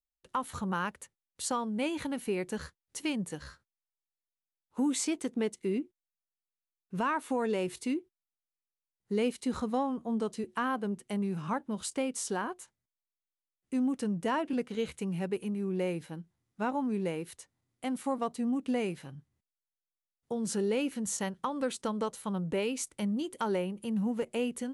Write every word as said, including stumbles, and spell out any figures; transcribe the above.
Afgemaakt, Psalm negenenveertig, twintig. Hoe zit het met u? Waarvoor leeft u? Leeft u gewoon omdat u ademt en uw hart nog steeds slaat? U moet een duidelijke richting hebben in uw leven, waarom u leeft, en voor wat u moet leven. Onze levens zijn anders dan dat van een beest en niet alleen in hoe we eten,